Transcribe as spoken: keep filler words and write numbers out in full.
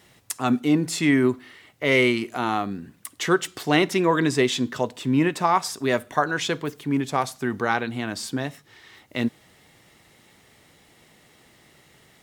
um, into a um, church planting organization called Communitas. We have partnership with Communitas through Brad and Hannah Smith. And